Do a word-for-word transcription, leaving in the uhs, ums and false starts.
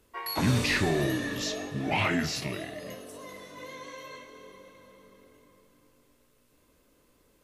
You chose wisely.